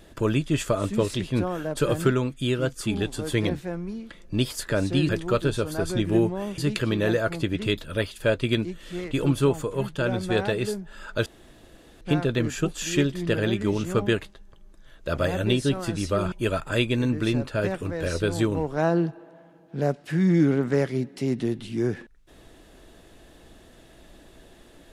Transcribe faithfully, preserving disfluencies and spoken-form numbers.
politisch Verantwortlichen zur Erfüllung ihrer Ziele zu zwingen. Nichts kann die Zeit Gottes auf das Niveau diese kriminelle Aktivität rechtfertigen, die umso verurteilenswerter ist, als hinter dem Schutzschild der Religion verbirgt. Dabei erniedrigt sie die Wahrheit ihrer eigenen Blindheit und Perversion. La pure vérité de Dieu.